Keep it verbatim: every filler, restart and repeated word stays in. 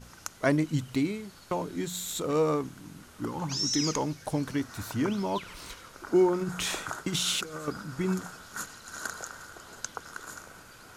eine Idee da ist, äh, ja, die man dann konkretisieren mag. Und ich äh, bin